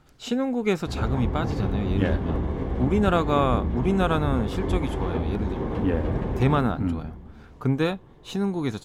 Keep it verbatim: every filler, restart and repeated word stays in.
신흥국에서 자금이 빠지잖아요. 예를 예. 들면 우리나라가 우리나라는 실적이 좋아요. 예를 들면 예. 대만은 안 음. 좋아요. 근데 신흥국에서